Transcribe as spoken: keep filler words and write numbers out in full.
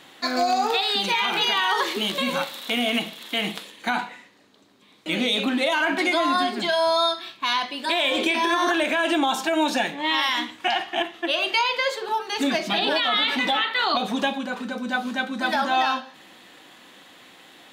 Nih, ini, ini, ini, kak. Ini, ini, ini, alat kita. Gonjo, happy Gonjo. Eh, ini kita pura lekha aja master mosa. Ini itu Shubham de special. Ini ada kato. Puda, puda, puda, puda, puda, puda, puda.